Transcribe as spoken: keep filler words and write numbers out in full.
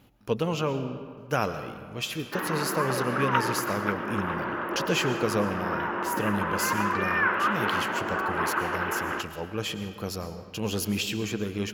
podążał dalej. Właściwie to, co zostało zrobione, zostawiał innym. Czy to się ukazało na stronie bez singla, czy na jakiejś przypadkowej składance, czy w ogóle się nie ukazało, czy może zmieściło się do jakiegoś